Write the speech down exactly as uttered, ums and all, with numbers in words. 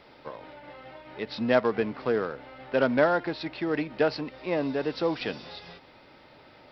It's never been clearer that America's security doesn't end at its oceans.